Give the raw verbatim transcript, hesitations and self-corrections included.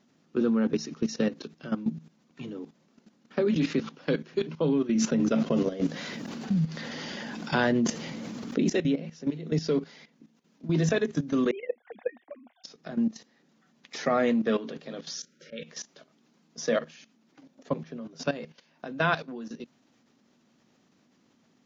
was the one where I basically said, um, you know, how would you feel about putting all of these things up online? And but he said yes immediately. So we decided to delay it and try and build a kind of text search function on the site, and that was